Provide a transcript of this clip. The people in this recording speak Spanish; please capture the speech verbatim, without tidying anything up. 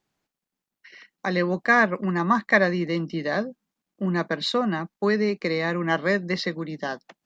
Al evocar una máscara de identidad, una persona puede crear una red de seguridad.